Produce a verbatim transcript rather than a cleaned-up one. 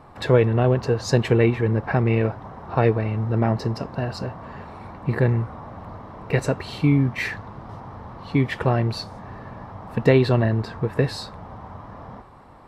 terrain, and I went to Central Asia in the Pamir Highway and the mountains up there, so you can get up huge, huge climbs for days on end with this.